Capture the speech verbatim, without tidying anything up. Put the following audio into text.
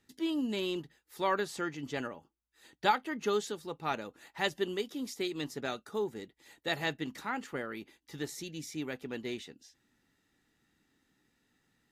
being named Florida Surgeon General. Doctor Joseph Ladapo has been making statements about COVID that have been contrary to the C D C recommendations.